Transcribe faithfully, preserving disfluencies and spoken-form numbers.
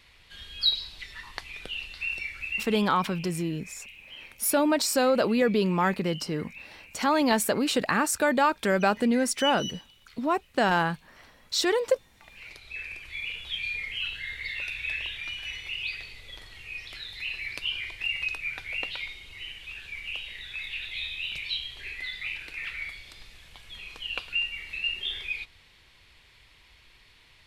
Profiting off of disease. So much so that we are being marketed to, telling us that we should ask our doctor about the newest drug. What the? Shouldn't the...